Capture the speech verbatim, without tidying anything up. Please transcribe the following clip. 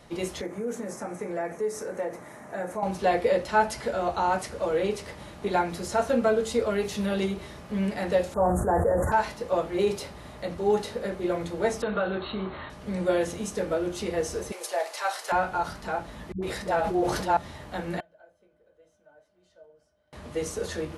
Distribution is something like this, that uh, forms like uh, Tatk or Atk or Retk belong to southern Baluchi originally, mm, and that forms like uh, Taht or Ret and Bod uh, belong to western Baluchi, mm, whereas eastern Baluchi has uh, things like Tahta, Akhta, Rikhta, Ukhta, um, and I think this nicely shows this tributary.